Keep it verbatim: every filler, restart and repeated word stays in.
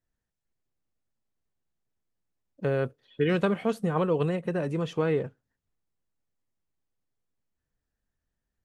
آه، شيرين وتامر حسني عملوا اغنيه كده قديمه شويه.